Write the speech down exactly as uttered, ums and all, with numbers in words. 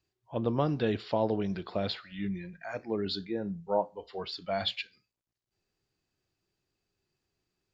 On the Monday following the class reunion, Adler is again brought before Sebastian.